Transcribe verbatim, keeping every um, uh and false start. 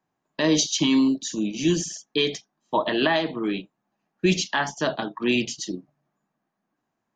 urged him to use it for a library, which Astor agreed to.